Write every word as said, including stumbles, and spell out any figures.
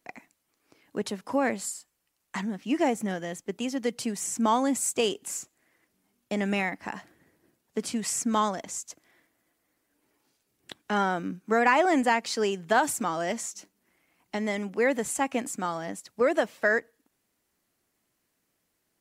which of course, I don't know if you guys know this, but these are the two smallest states in America. The two smallest. Um, Rhode Island's actually the smallest, and then we're the second smallest. We're the first.